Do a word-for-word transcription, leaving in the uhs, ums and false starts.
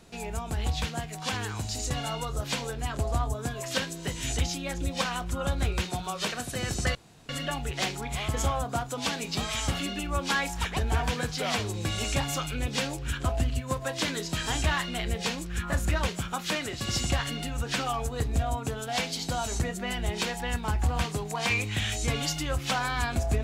I'ma hit you like a clown. She said I was a fool and that was all well and accepted. Then she asked me why I put her name on my record. I said, baby, don't be angry. It's all about the money, G. If you be real nice, then I will let you hang with me. You got something to do? I'll pick you up at tennis. I ain't got nothing to do. Let's go, I'm finished. She got into the car with no delay. She started ripping and ripping my clothes away. Yeah, you still fine.